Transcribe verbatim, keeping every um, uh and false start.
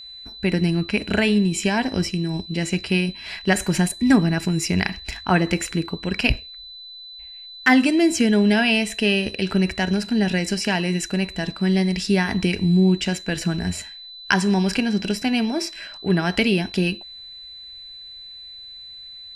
pero tengo que reiniciar o si no, ya sé que las cosas no van a funcionar. Ahora te explico por qué. Alguien mencionó una vez que el conectarnos con las redes sociales es conectar con la energía de muchas personas. Asumamos que nosotros tenemos una batería que